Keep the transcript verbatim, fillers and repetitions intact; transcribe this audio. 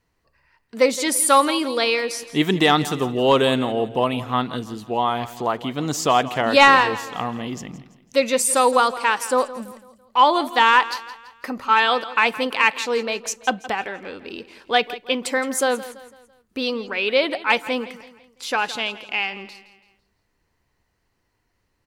There's just so many layers. Even down to the warden or Bonnie Hunt as his wife. Like, even the side characters yeah. are amazing. They're just so well cast. So all of that compiled, I think, actually makes a better movie. Like, in terms of being rated, I think Shawshank and